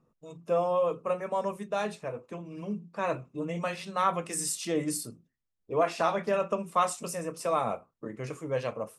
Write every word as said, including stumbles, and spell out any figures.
Então, pra mim é uma novidade, cara, porque eu não, cara, eu nem imaginava que existia isso. Eu achava que era tão fácil, tipo assim, exemplo, sei lá, porque eu já fui viajar pra,